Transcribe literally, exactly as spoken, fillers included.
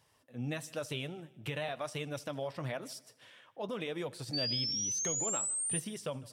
nästlas in, grävas in nästan var som helst. Och de lever ju också sina liv i skuggorna, precis som